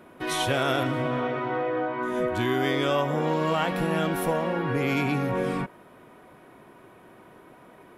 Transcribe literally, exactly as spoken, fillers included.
Doing all I can for me.